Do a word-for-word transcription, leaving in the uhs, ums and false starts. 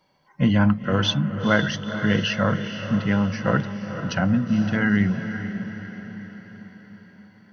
A young person wears gray shirt and yellow shorts jamming into a river.